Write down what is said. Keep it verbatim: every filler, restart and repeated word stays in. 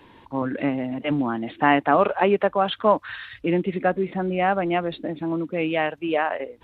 eremuan, ez da? Eta hor, haietako asko identifikatu izan dira, baina beste esango nuke ia erdia